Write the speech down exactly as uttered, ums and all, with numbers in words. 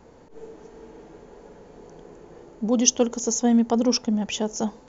будешь только со своими подружками общаться